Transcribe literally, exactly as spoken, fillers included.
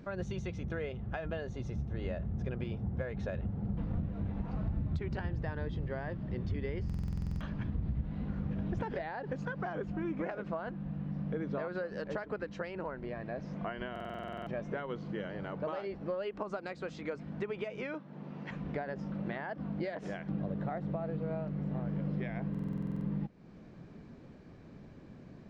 We're on the C sixty-three. I haven't been in the C sixty-three yet. It's gonna be very exciting. Two times down Ocean Drive in two days. It's not bad. It's not bad. It's pretty good. We're having fun. It is awesome. There was a, a truck with a train horn behind us. I know. That was, yeah, you know. The lady, the lady pulls up next to us. She goes, "Did we get you?" Got us mad? Yes. Yeah. All the car spotters are out. Oh, yeah.